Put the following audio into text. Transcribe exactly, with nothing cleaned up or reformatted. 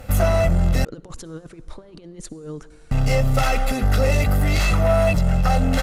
At the bottom of every plague in this world. If I could click rewind, I know